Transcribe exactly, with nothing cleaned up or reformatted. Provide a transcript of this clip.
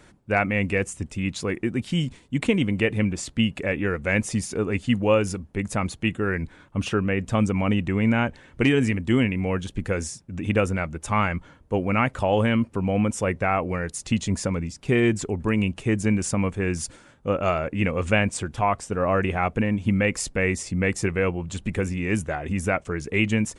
that man gets to teach. Like, like he, you can't even get him to speak at your events. He's like, he was a big time speaker, and I'm sure made tons of money doing that. But he doesn't even do it anymore just because he doesn't have the time. But when I call him for moments like that, where it's teaching some of these kids or bringing kids into some of his, uh, you know, events or talks that are already happening, he makes space. He makes it available just because he is that. He's that for his agents.